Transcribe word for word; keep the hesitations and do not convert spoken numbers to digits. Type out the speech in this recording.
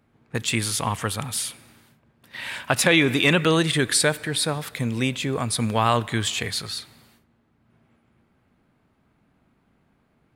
that Jesus offers us. I tell you, the inability to accept yourself can lead you on some wild goose chases.